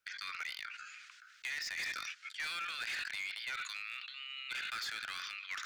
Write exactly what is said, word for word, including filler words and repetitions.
Es todo amarillo. ¿Qué es esto? Yo lo describiría como un espacio de trabajo